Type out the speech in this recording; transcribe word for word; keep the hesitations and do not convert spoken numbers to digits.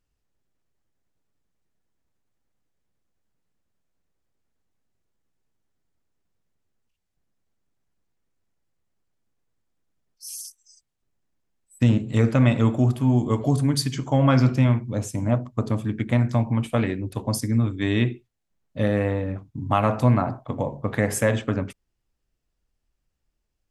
Sim, eu também. Eu curto, eu curto muito sitcom, mas eu tenho, assim, né? Porque eu tenho um filho pequeno, então, como eu te falei, não estou conseguindo ver, é, maratonar. Qual- Qualquer série, por exemplo.